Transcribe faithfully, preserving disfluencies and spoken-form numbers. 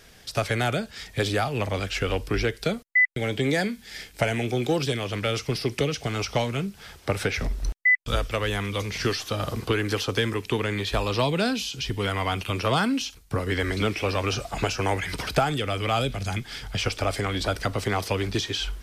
està fent ara és ja la redacció del projecte. Quan ho tinguem, farem un concurs i en les empreses constructores quan ens cobren per fer això. Preveiem, doncs, just, podríem dir, el setembre, octubre, iniciar les obres, si podem abans, doncs abans, però, evidentment, doncs, les obres, home, són una obra important, hi haurà durada i, per tant, això estarà finalitzat cap a finals del vint-i-sis.